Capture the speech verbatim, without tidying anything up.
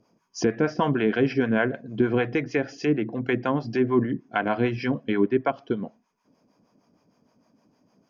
Cette assemblée régionale devrait exercer les compétences dévolues à la région et au département.